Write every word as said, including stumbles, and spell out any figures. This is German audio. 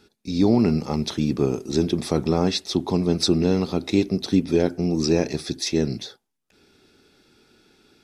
Ionenantriebe sind im Vergleich zu konventionellen Raketentriebwerken sehr effizient.